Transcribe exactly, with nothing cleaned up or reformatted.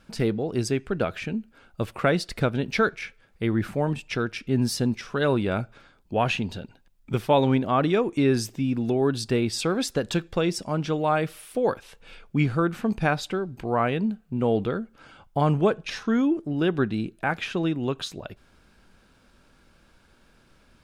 Table is a production of Christ Covenant Church, a Reformed church in Centralia, Washington. The following audio is the Lord's Day service that took place on July fourth. We heard from Pastor Brian Nolder on what true liberty actually looks like.